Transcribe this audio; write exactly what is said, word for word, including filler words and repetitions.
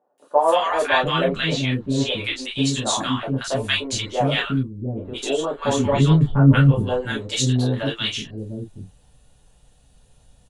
Far off outline of glacier, seen against the eastern sky, has a faint tinge of yellow. It is almost horizontal and of unknown distance and elevation.